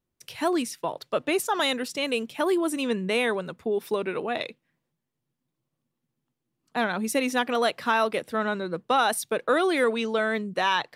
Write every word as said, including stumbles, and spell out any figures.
Kelly's fault. But based on my understanding, Kelly wasn't even there when the pool floated away. I don't know. He said he's not going to let Kyle get thrown under the bus, but earlier we learned that